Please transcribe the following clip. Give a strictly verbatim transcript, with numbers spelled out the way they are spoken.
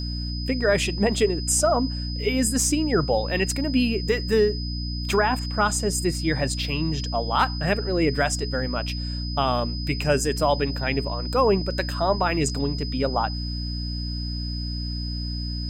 Figure I should mention it some is the Senior Bowl, and it's going to be the, the draft process this year has changed a lot. I haven't really addressed it very much um, because it's all been kind of ongoing, but the combine is going to be a lot